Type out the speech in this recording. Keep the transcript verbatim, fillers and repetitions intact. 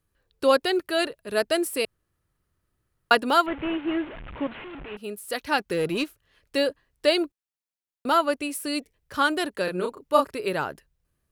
طوطن کٔر رتن سین پدماؤتی ہنٛز خوبصورتی ہنٛز سٮ۪ٹھاہ تعریف تہٕ تٔمۍ پدماؤتی سۭتۍ خانٛدر کرنُک پۄختہٕ ارادٕ۔